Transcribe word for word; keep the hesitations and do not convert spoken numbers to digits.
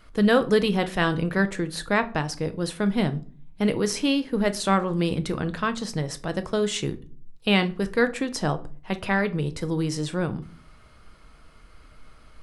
The note Liddy had found in Gertrude's scrap basket was from him, and it was he who had startled me into unconsciousness by the clothes chute, and, with Gertrude's help, had carried me to Louise's room.